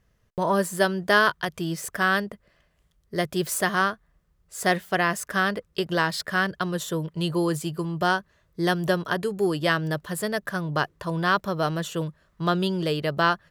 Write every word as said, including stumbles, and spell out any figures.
ꯃꯨꯑꯖꯖꯝꯗ ꯑꯇꯤꯁ ꯈꯥꯟ, ꯂꯇꯤꯐ ꯁꯥꯍ, ꯁꯔꯐꯔꯥꯖ ꯈꯥꯟ, ꯏꯈꯂꯥꯁ ꯈꯥꯟ ꯑꯃꯁꯨꯡ ꯅꯤꯒꯣꯖꯤꯒꯨꯝꯕ ꯂꯝꯗꯝ ꯑꯗꯨꯕꯨ ꯌꯥꯝꯅ ꯐꯖꯅ ꯈꯪꯕ ꯊꯧꯅꯥ ꯐꯕ ꯑꯃꯁꯨꯡ ꯃꯃꯤꯡ ꯂꯩꯔꯕ